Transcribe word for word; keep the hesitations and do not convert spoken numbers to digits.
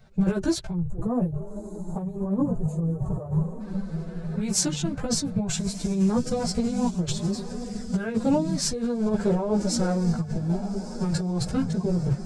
But at this point, Gagarin, I mean my own portfolio Gagarin, made such impressive motions to me not to ask any more questions that I could only sit and look at all this island company until it was time to go to bed.